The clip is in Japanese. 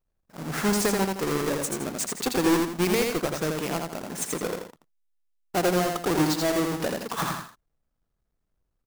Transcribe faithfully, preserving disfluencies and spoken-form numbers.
風船持ってるやつなんですけど、ちょっとリメイクが最近あったんですけど、あれはオリジナルみたいなとか